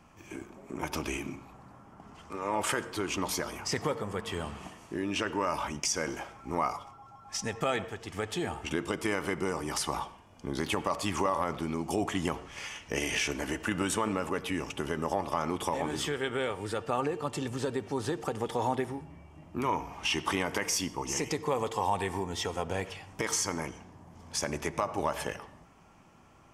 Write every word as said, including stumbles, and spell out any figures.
Euh, attendez... En fait, je n'en sais rien. C'est quoi comme voiture? Une Jaguar X L, noire. Ce n'est pas une petite voiture. Je l'ai prêtée à Weber hier soir. Nous étions partis voir un de nos gros clients. Et je n'avais plus besoin de ma voiture. Je devais me rendre à un autre rendez-vous. Monsieur Weber vous a parlé quand il vous a déposé près de votre rendez-vous? Non, j'ai pris un taxi pour y aller. C'était quoi votre rendez-vous, monsieur Verbeek? Personnel. Ça n'était pas pour affaires.